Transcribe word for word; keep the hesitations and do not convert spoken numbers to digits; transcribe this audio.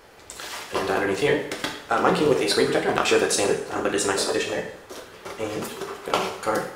And underneath here, uh, mine came with a screen protector. I'm not sure if that's standard, um, but it is a nice addition there. And got a card.